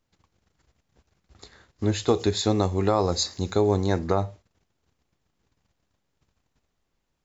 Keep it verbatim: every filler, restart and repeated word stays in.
ну что ты все нагулялась никого нет да